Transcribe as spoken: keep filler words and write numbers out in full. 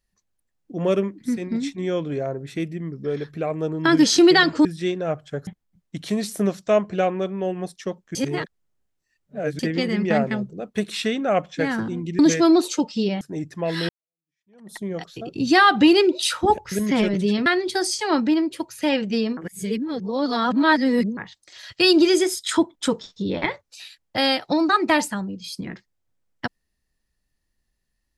Umarım Hı senin hı. için iyi olur yani. Bir şey diyeyim mi? Böyle planların Kanka duyunca şimdiden sevincli ne yapacaksın? İkinci sınıftan planların olması çok güzel. Yani teşekkür sevindim ederim yani kankam. adına. Peki şeyi ne yapacaksın? Ya İngilizce konuşmamız çok iyi. eğitim almayı düşünüyor musun yoksa? Ya benim çok Kendin mi sevdiğim, çalışacaksın? kendim çalışacağım ama benim çok sevdiğim var. Ve İngilizcesi çok çok iyi. Ee, ondan ders almayı düşünüyorum.